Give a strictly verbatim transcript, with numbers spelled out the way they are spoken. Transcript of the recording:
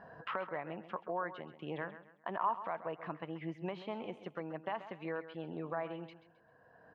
programming for Origin Theater, an off-Broadway company whose mission is to bring the best of European new writing to